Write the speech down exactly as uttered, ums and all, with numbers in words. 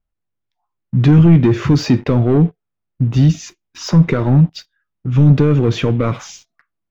deux rue des Fossés Tanrot, dix, cent quarante, Vendeuvre-sur-Barse